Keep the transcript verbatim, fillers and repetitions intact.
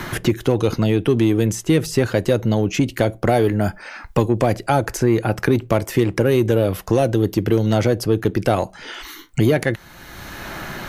В ТикТоках, на Ютубе и в Инсте все хотят научить, как правильно покупать акции, открыть портфель трейдера, вкладывать и приумножать свой капитал. Я как